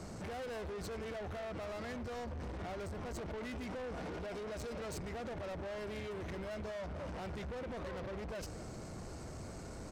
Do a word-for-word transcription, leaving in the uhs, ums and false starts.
Se habla de definición de ir a buscar al Parlamento, a los espacios políticos, la regulación de los sindicatos para poder ir generando anticuerpos que nos permitan